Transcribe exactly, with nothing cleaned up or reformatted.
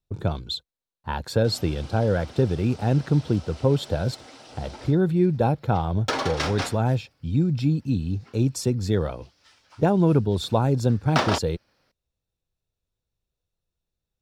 outcomes. Access the entire activity and complete the post-test at peerview.com forward slash UGE eight sixty. Downloadable slides and practice aids